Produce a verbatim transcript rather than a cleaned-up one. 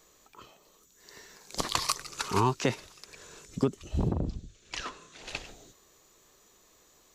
Oke, good.